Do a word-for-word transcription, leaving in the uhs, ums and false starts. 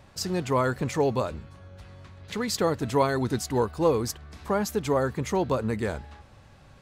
Pressing the dryer control button. To restart the dryer with its door closed, press the dryer control button again.